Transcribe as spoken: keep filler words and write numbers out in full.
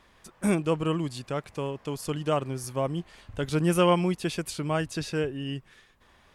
dobro ludzi, tak? To, tą solidarność z wami. Także nie załamujcie się, trzymajcie się i